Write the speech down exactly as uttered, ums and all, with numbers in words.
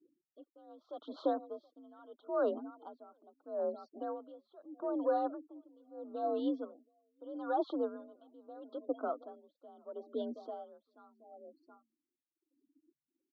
If there is such a surface in an auditorium, as often occurs, there will be a certain point where everything can be heard very easily, but in the rest of the room it may be very difficult to understand what is being said or sung.